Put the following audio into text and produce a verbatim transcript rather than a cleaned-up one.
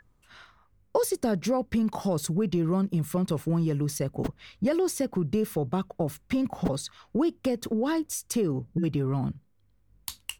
Osita draw pink horse wey dey run in front of one yellow circle. Yellow circle dey for back of pink horse wey get white tail wey dey run.